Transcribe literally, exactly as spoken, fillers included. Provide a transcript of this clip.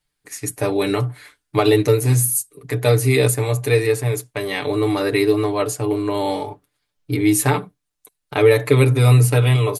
Sí está bueno. Vale, entonces, ¿qué tal si hacemos tres días en España? Uno Madrid, uno Barça, uno Ibiza. Habría que ver de dónde salen los